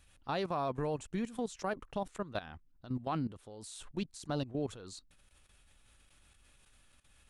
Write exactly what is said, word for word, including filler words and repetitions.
Ivar brought beautiful striped cloth from there, and wonderful, sweet-smelling waters.